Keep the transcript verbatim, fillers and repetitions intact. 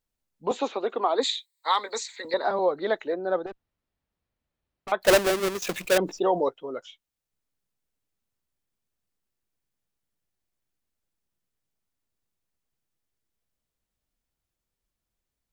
بص يا صديقي، معلش هعمل بس فنجان قهوه واجي لك، لان انا بدات معاك الكلام ده، لان لسه في كلام كتير وما قلتهولكش.